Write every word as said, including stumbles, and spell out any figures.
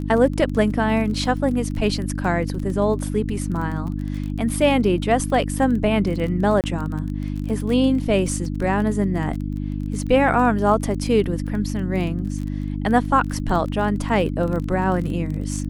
I looked at Blinkiron shuffling his patience cards with his old sleepy smile, and Sandy dressed like some bandit in melodrama, his lean face as brown as a nut, his bare arms all tattooed with crimson rings, and the fox pelt drawn tight over brow and ears.